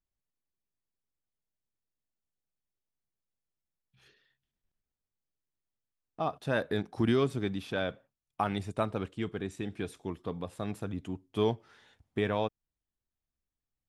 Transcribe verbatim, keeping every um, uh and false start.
Ah, cioè, è curioso che dice anni settanta perché io per esempio ascolto abbastanza di tutto, però